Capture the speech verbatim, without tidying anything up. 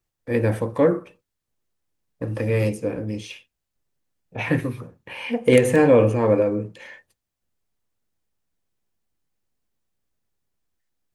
ايه ده فكرت؟ انت جاهز بقى ماشي. هي سهلة ولا صعبة الأول؟